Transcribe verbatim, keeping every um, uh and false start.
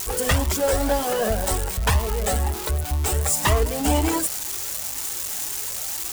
Danger love, standing in his